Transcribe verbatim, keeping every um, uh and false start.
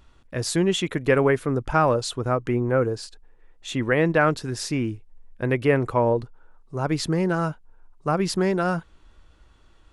As soon as she could get away from the palace without being noticed, she ran down to the sea and again called, "Labismena, Labismena."